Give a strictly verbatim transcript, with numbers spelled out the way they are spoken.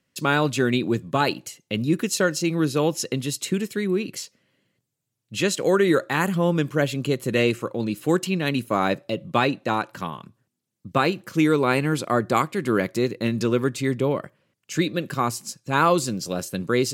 Smile journey with Byte, and you could start seeing results in just two to three weeks. Just order your at-home impression kit today for only fourteen ninety-five at byte dot com. Byte clear aligners are doctor-directed and delivered to your door. Treatment costs thousands less than braces